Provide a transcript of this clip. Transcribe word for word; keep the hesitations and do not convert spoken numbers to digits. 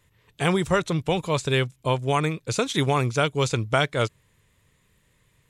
And we've heard some phone calls today of, of wanting, essentially wanting Zach Wilson back as